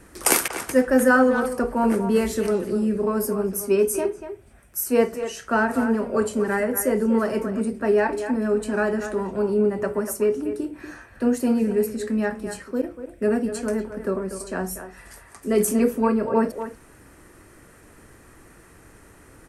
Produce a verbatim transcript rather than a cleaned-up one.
Заказала вот в таком бежевом и в розовом цвете. Цвет шикарный, мне очень нравится. Я думала, это будет поярче, но я очень рада, что он именно такой светленький, потому что я не люблю слишком яркие чехлы. Говорит человек, который сейчас на телефоне.